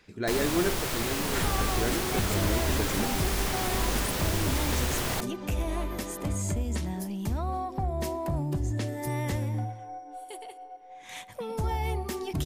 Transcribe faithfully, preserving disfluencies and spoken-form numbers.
Hay algunas pequeñas modificaciones que